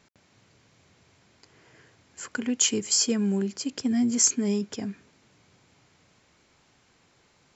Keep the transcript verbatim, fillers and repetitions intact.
включи все мультики на диснейке